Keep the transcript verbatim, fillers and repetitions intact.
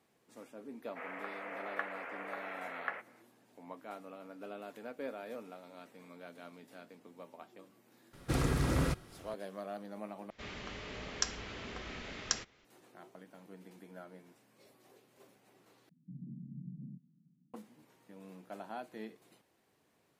source of income, kundi yung dala lang natin na kung magkano lang nadala natin na pera, yun lang ang ating magagamit sa ating pagbabakasyon. So bagay, marami naman ako na kapalitan ko yung dingding namin. Yung kalahati,